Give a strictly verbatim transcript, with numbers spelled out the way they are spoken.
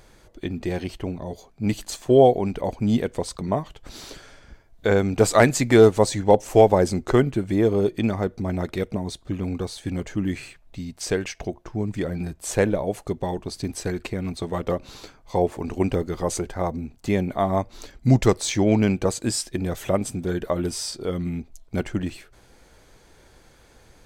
in der Richtung auch nichts vor und auch nie etwas gemacht. Ähm, das Einzige, was ich überhaupt vorweisen könnte, wäre innerhalb meiner Gärtnerausbildung, dass wir natürlich die Zellstrukturen, wie eine Zelle aufgebaut ist, den Zellkern und so weiter, rauf und runter gerasselt haben. D N A, Mutationen, das ist in der Pflanzenwelt alles ähm, natürlich